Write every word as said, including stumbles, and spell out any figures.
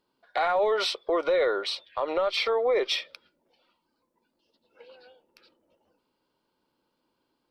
Ours or theirs? I'm not sure which.